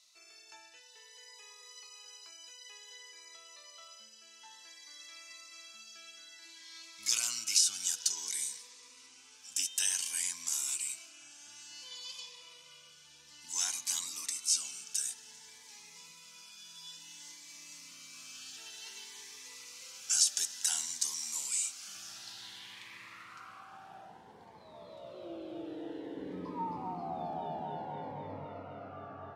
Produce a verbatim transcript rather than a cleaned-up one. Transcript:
Grandi sognatori di terre e mari guardan l'orizzonte. Aspettando noi.